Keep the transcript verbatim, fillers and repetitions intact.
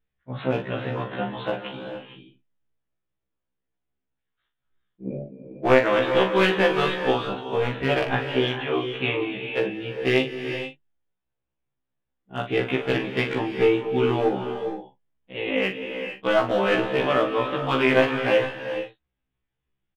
Vamos a ver qué nos encontramos aquí. Bueno, esto puede ser dos cosas. Puede ser aquello que permite, aquello que permite que un vehículo eh, pueda moverse. Bueno, no se mueve gracias a esto.